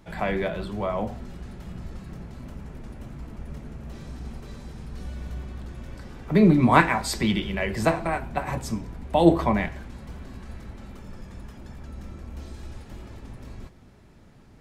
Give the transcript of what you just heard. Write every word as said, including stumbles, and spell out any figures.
Koga as well. I think we might outspeed it, you know, because that, that, that had some bulk on it.